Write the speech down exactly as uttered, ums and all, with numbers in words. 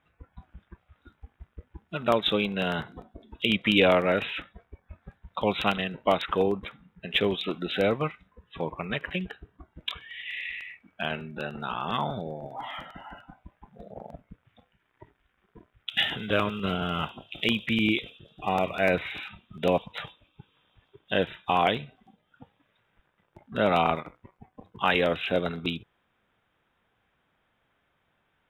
and also in uh, A P R S call sign and passcode, and shows the server for connecting. And uh, now down uh, A P R S dot F I there are I R seven B